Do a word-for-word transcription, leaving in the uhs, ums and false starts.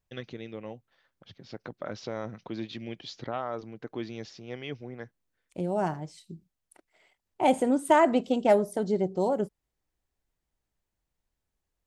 né, querendo ou não. Acho que essa, capa- essa coisa de muito strass, muita coisinha assim é meio ruim, né? Eu acho. É, você não sabe quem que é o seu diretor,